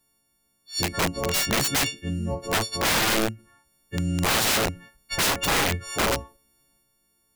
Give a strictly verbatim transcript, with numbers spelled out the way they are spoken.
Sie kommt ausschließlich in Nordostbayern, in Mark, Partei vor.